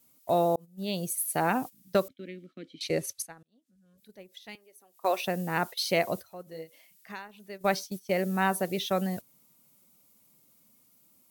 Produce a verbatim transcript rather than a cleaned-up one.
o miejsca, do których wychodzi się z psami. Tutaj wszędzie są kosze na psie odchody. Każdy właściciel ma zawieszony